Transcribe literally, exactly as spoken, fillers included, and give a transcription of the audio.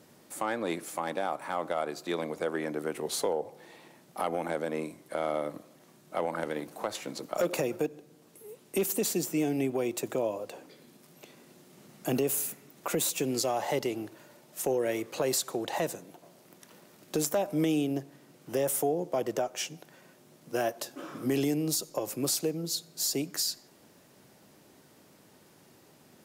finally find out how God is dealing with every individual soul, I won't have any, uh, I won't have any questions about it. Okay, but if this is the only way to God, and if Christians are heading for a place called heaven, does that mean, therefore, by deduction, that millions of Muslims, Sikhs,